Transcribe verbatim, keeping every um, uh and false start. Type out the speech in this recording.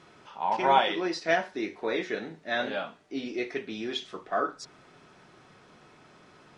All came right. up with at least half the equation, and yeah. it could be used for parts.